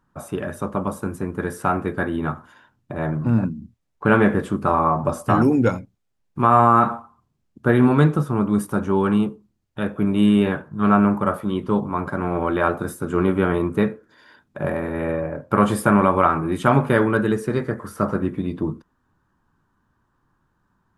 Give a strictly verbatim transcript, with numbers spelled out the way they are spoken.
Sì, è stata abbastanza interessante e carina. Ehm, Mm. Quella mi è piaciuta È abbastanza. lunga? Ma per il momento sono due stagioni e quindi non hanno ancora finito, mancano le altre stagioni ovviamente, eh, però ci stanno lavorando. Diciamo che è una delle serie che è costata di più di tutte.